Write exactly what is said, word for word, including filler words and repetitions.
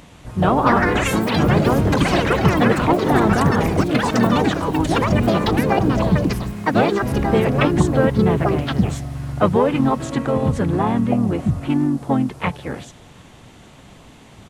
No ice, no and the compound eye gives them a much coarser view. Yet they're expert navigators, avoiding obstacles and landing with pinpoint accuracy.